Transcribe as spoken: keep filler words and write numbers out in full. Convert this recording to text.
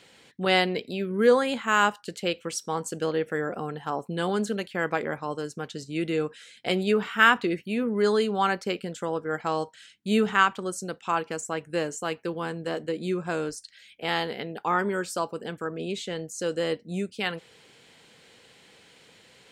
when you really have to take responsibility for your own health. No one's going to care about your health as much as you do. And you have to, if you really want to take control of your health, you have to listen to podcasts like this, like the one that, that you host, and, and arm yourself with information so that you can